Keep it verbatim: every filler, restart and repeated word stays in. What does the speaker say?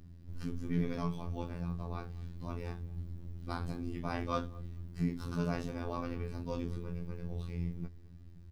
คือคือพี่ไม่ต้องขอโทษนะครับแต่ว่าตอนเนี้ยหลังจากนี้ไปก็คือเข้าใจใช่ไหมว่ามันยังเป็นขั้นต้นอยู่คือมันยังมันยังโอเค